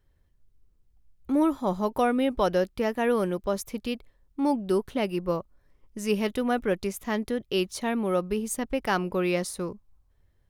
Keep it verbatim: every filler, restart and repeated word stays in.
মোৰ সহকৰ্মীৰ পদত্যাগ আৰু অনুপস্থিতিত মোক দুখ লাগিব যিহেতু মই প্ৰতিষ্ঠানটোত এইচ আৰ মুৰব্বী হিচাপে কাম কৰি আছোঁ।